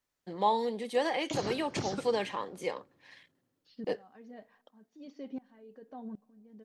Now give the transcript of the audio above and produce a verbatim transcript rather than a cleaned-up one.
很懵，你就觉得，哎，怎么又重复的场景？是的，而且啊，记忆碎片还有一个《盗梦空间》的